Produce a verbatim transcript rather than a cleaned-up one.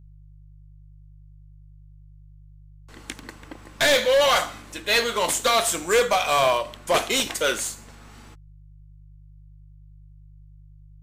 Hey boy, today we're gonna start some rib uh fajitas.